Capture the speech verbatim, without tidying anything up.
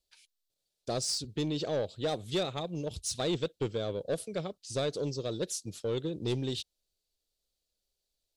Das bin ich auch. Ja, wir haben noch zwei Wettbewerbe offen gehabt seit unserer letzten Folge, nämlich